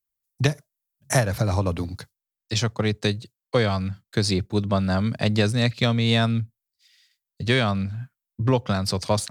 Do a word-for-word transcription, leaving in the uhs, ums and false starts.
De errefele haladunk. És akkor itt egy olyan középútban nem egyeznél ki, ami ilyen egy olyan blokkláncot használ,